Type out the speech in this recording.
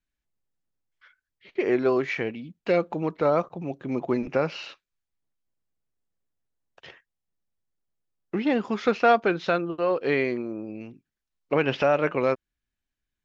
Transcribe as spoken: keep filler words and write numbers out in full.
Hello, Charita, ¿cómo estás? ¿Cómo que me cuentas? Bien, justo estaba pensando en... Bueno, estaba recordando